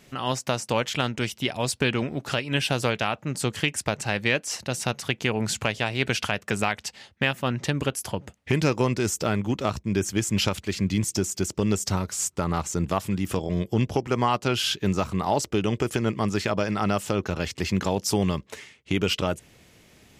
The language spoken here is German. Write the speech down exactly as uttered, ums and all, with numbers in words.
aus, dass Deutschland durch die Ausbildung ukrainischer Soldaten zur Kriegspartei wird. Das hat Regierungssprecher Hebestreit gesagt. Mehr von Tim Britztrup. Hintergrund ist ein Gutachten des Wissenschaftlichen Dienstes des Bundestags. Danach sind Waffenlieferungen unproblematisch. In Sachen Ausbildung befindet man sich aber in einer völkerrechtlichen Grauzone. Hebestreit